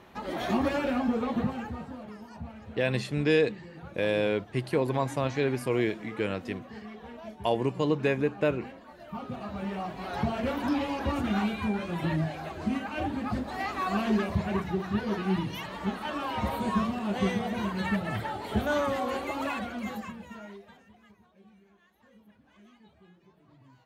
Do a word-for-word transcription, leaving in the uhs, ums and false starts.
Yani şimdi e, peki o zaman sana şöyle bir soru yönelteyim. Avrupalı devletler